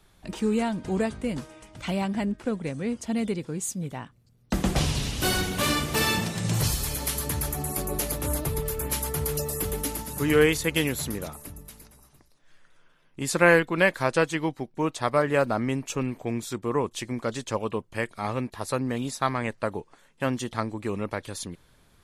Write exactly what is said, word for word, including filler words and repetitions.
교양, 오락 등 다양한 프로그램을 전해드리고 있습니다. 브이오에이 세계뉴스입니다. 이스라엘군의 가자지구 북부 자발리아 난민촌 공습으로 지금까지 적어도 백구십오 명이 사망했다고 현지 당국이 오늘 밝혔습니다.